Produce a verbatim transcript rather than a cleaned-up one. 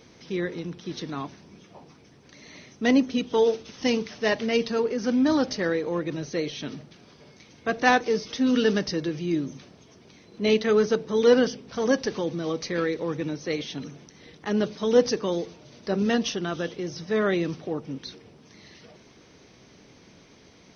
here in Chisinau. Many people think that NATO is a military organization, but that is too limited a view. NATO is a politi- political military organization, and the political dimension of it is very important.